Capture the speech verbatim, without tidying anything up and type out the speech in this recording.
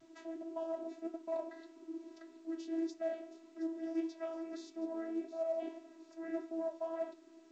Which is that you really telling the story of three or four or five